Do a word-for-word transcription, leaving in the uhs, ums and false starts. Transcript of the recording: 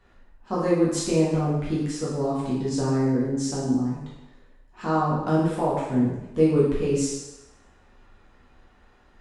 how they would stand on peaks of lofty desire in sunlight, how, unfaltering, they would pace